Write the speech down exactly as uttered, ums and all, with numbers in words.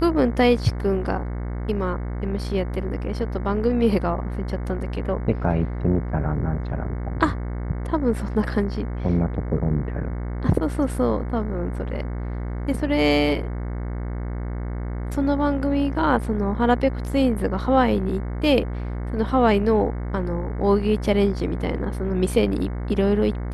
国分太一くんが今 エムシー やってるんだけど、ちょっと番組名が忘れちゃったんだけど。世界行ってみたらなんちゃらみたいな。あ、多分そんな感じ。そんなところみたいな。あ、そうそうそう、多分それ。で、それ、その番組が、その腹ペコツインズがハワイに行って、そのハワイの、あの、大食いチャレンジみたいな、その店にいろいろ行って、